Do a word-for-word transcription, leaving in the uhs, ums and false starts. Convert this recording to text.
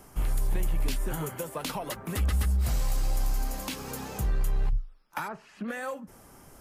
Think he can sit with us, I call a blitz. I smell